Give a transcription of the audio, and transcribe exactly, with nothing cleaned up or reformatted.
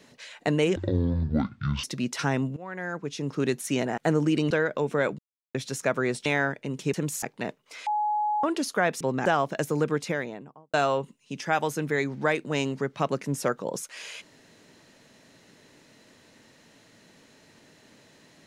And they own what used to be Time Warner, which included C N N. And the leading leader over at Warner's Discovery is Nair and Kate Timsaknet. Malone describes himself as a libertarian, although he travels in very right-wing Republican circles.